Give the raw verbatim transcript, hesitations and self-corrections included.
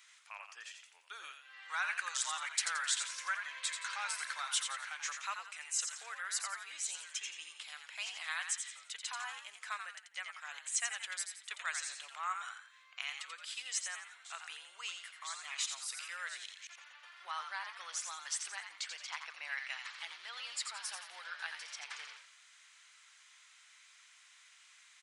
politicians will do. Radical Islamic terrorists are threatening to cause the collapse of our country. Republican supporters are using T V campaign ads to tie incumbent Democratic senators to President Obama and to accuse them of being weak on national security. While radical Islamists threaten to attack America and millions cross our border undetected,